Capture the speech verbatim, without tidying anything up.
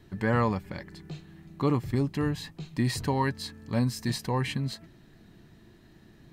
The barrel effect. Go to Filters, Distorts, Lens Distortions,